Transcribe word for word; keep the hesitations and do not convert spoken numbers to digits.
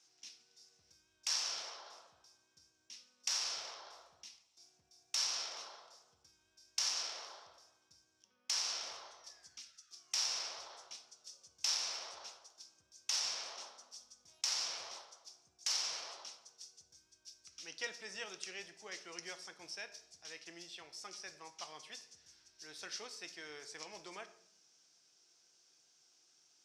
Mais quel plaisir de tirer du coup avec le Ruger cinquante-sept, avec les munitions cinq sept vingt par vingt-huit. La seule chose, c'est que c'est vraiment dommage.